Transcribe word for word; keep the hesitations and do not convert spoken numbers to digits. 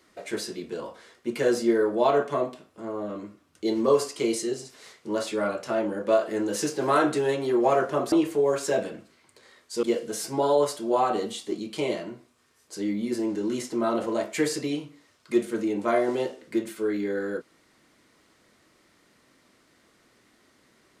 electricity bill, because your water pump, um, in most cases, unless you're on a timer, but in the system I'm doing, your water pump's twenty-four seven. So get the smallest wattage that you can, so you're using the least amount of electricity, good for the environment, good for your